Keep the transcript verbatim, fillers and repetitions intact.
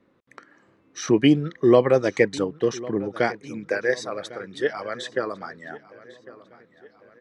Sovint l'obra d'aquests autors provocà interès a l'estranger abans que a Alemanya.